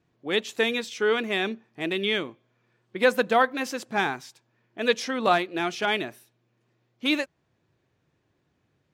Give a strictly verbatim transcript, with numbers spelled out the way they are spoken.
which thing is true in him and in you. Because the darkness is past, and the true light now shineth. He that